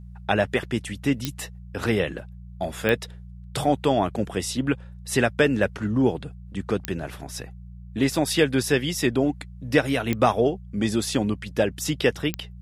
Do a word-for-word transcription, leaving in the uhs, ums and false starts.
à la perpétuité dite réelle. En fait, trente ans incompressibles, c'est la peine la plus lourde du code pénal français. L'essentiel de sa vie, c'est donc derrière les barreaux, mais aussi en hôpital psychiatrique,